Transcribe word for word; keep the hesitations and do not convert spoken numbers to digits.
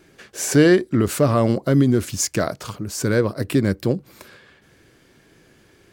c'est le pharaon Amenophis quatre, le célèbre Akhénaton,